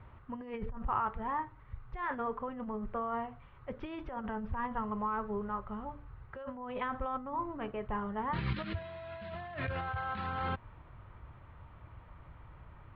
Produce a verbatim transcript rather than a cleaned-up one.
một người xâm phọt ra cha nó khôi nó mừng tôi chỉ chọn rằng sai rằng là mọi vụ nó có cứ mùi áp lo nuông về cái tàu đó